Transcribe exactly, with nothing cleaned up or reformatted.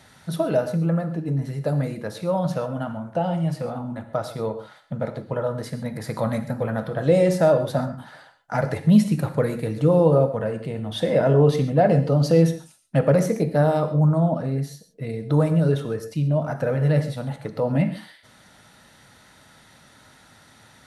sola, simplemente que necesitan meditación, se van a una montaña, se van a un espacio en particular donde sienten que se conectan con la naturaleza, usan artes místicas, por ahí que el yoga, por ahí que no sé, algo similar. Entonces, me parece que cada uno es eh, dueño de su destino a través de las decisiones que tome